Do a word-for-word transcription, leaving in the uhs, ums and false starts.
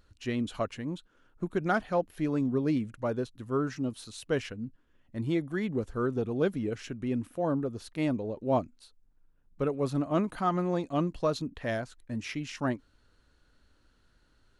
James Hutchings, who could not help feeling relieved by this diversion of suspicion, and he agreed with her that Olivia should be informed of the scandal at once. But it was an uncommonly unpleasant task, and she shrank.